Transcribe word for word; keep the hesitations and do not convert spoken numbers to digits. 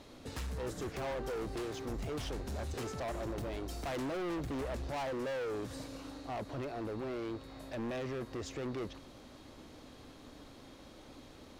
is to calibrate the instrumentation that's installed on the wing. By knowing the applied loads uh, putting on the wing and measure the string gauge